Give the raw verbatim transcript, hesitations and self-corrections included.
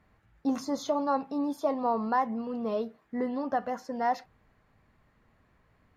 Il se surnomme initialement Mad Mooney, le nom d'un personnage.